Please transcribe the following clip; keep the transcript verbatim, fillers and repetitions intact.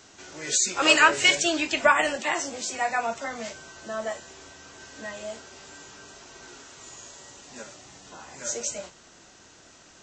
I mean, I'm fifteen. You could ride in the passenger seat. I got my permit. No, that, not yet. No. All right, no. sixteen.